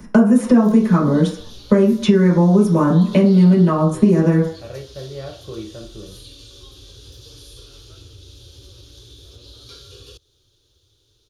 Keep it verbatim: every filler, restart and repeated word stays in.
Of the stealthy colors, bright Cheeryble was one, and Newman nods the other. Arraitaldea asko izan zuen.